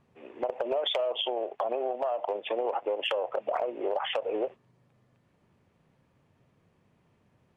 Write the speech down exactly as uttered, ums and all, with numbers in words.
marka meeshaasu anigu ma aqoonsanin wax doorasho ka dhacay iyo wax sharciyo